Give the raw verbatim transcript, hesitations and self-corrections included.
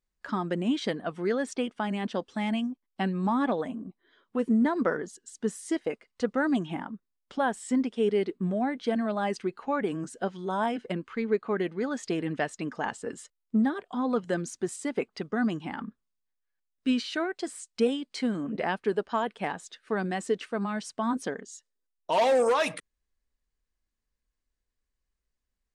combination of real estate financial planning and modeling with numbers specific to Birmingham, plus syndicated more generalized recordings of live and pre-recorded real estate investing classes, not all of them specific to Birmingham. Be sure to stay tuned after the podcast for a message from our sponsors. All right.